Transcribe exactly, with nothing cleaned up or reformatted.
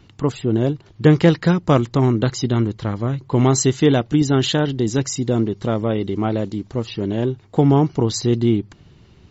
professionnelle. Dans quel cas parle-t-on d'accident de travail? Comment se fait la prise en charge des accidents de travail et des maladies professionnelles? Comment procéder?